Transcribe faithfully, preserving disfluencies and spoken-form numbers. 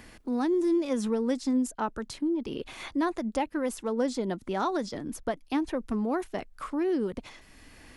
London is religion's opportunity, not the decorous religion of theologians, but anthropomorphic, crude.